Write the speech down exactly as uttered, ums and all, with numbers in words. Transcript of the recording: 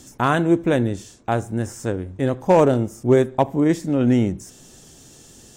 and replenish as necessary in accordance with operational needs.